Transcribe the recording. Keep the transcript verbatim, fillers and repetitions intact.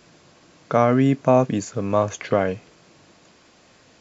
Curry Puff IS A must Try